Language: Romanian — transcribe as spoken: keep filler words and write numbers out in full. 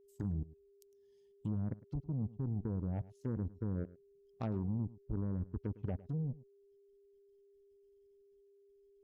sunt. Iar tu cum cer de reacție să ai micul ăla cu tot și la tine?